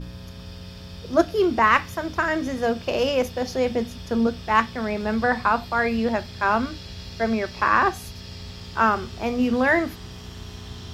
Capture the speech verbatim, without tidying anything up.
Looking back sometimes is okay, especially if it's to look back and remember how far you have come from your past. Um, and you learn